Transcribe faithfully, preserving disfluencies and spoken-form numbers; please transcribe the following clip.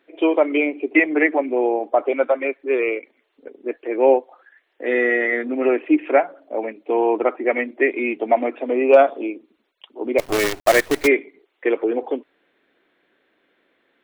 Esto también en septiembre, cuando Patena también se despegó eh, el número de cifras, aumentó drásticamente y tomamos esta medida y, pues mira, pues parece que, que lo pudimos controlar.